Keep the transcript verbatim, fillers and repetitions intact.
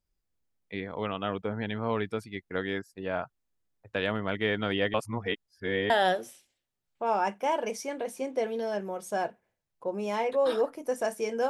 Eh, bueno, Naruto es mi anime favorito, así que creo que sería, estaría muy mal que no diga que no sé. Oh, acá recién, recién termino de almorzar. Comí algo y vos qué estás haciendo?